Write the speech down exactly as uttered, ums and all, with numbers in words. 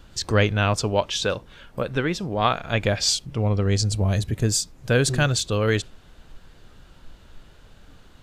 it's great now to watch still. Well, the reason why, I guess, one of the reasons why is because those mm. kind of stories